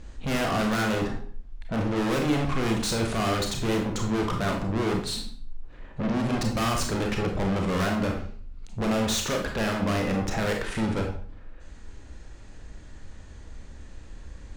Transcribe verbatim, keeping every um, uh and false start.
Here I rallied, and had already improved so far as to be able to walk about the wards, and even to bask a little upon the veranda, when I was struck down by enteric fever.